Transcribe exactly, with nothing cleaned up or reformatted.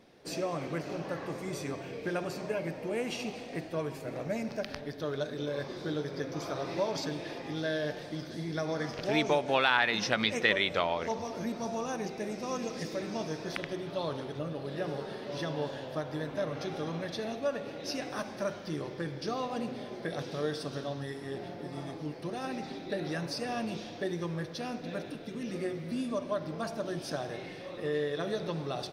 Quel contatto fisico, quella possibilità che tu esci e trovi il ferramenta, e trovi la, il, quello che ti aggiusta la borsa, il, il, il, il lavoro in cuore. Ripopolare, diciamo, il ecco, territorio. Ripopolare il territorio e fare in modo che questo territorio, che noi lo vogliamo, diciamo, far diventare un centro commerciale naturale, sia attrattivo per giovani, per, attraverso fenomeni eh, culturali, per gli anziani, per i commercianti, per tutti quelli che vivono. Guardi, basta pensare, eh, la via Don Blasco.